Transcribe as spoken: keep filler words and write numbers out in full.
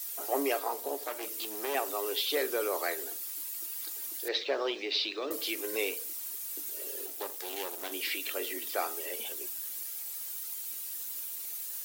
Première rencontre avec Guimer dans le ciel de Lorraine. L'escadrille des cigognes qui venait euh, d'obtenir de magnifiques résultats, mais avec